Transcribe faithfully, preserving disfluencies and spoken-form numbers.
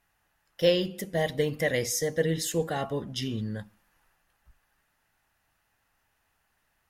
Kate perde interesse per il suo capo Gene.